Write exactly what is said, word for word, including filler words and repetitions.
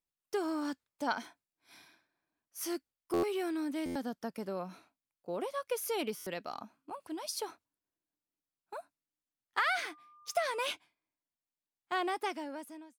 とあった。すっごい量のデータだったけど、これだけ整理すれば文句ないっしょ。ん？ああ、来たわね。あなたが噂の